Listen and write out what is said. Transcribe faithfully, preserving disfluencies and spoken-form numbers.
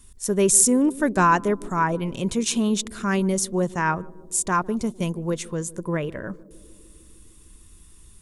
So they soon forgot their pride and interchanged kindness without stopping to think which was the greater.